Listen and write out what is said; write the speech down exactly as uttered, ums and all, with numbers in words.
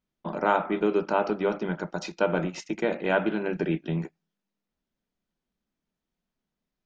Rapido, dotato di ottime capacità balistiche e abile nel dribbling.